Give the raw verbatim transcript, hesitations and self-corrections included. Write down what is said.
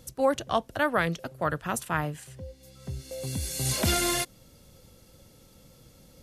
Sport up at around a quarter past five.